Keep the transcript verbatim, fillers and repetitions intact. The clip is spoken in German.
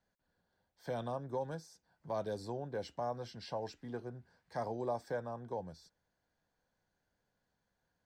Fernán Gómez war der Sohn der spanischen Schauspielerin Carola Fernán Gómez.